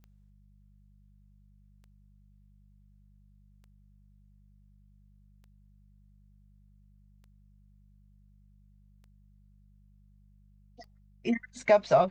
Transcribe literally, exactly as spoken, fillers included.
Ja, das gab's auch.